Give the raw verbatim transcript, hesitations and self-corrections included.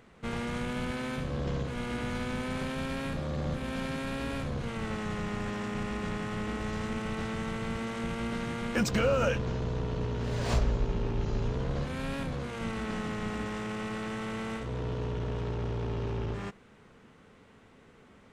It's good.